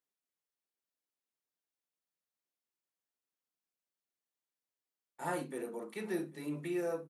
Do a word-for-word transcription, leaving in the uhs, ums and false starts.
Ay, pero ¿por qué te, te impide